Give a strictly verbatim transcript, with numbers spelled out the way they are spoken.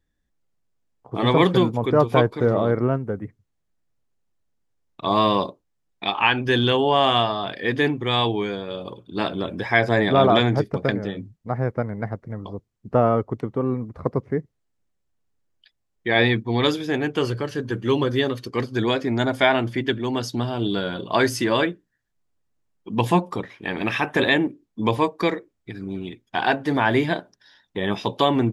انا خصوصا في برضو المنطقة كنت بتاعت بفكر. ايرلندا دي. اه عند اللي هو ادنبرا و... لا لا، دي حاجة تانية، لا لا، في ايرلندا دي في حتة مكان تانية، تاني. ناحية تانية، الناحية التانية بالظبط. انت كنت بتقول بتخطط فيه؟ يعني بمناسبة ان انت ذكرت الدبلومة دي، انا افتكرت دلوقتي ان انا فعلا في دبلومة اسمها الاي سي اي. بفكر يعني، انا حتى الان بفكر يعني اقدم عليها، يعني احطها من